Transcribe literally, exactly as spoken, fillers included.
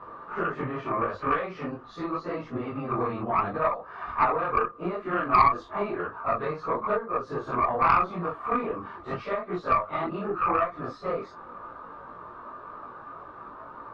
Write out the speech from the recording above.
For traditional restoration, single stage may be the way you want to go. However, if you're a novice painter, a base coat clear coat system allows you the freedom to check yourself and even correct mistakes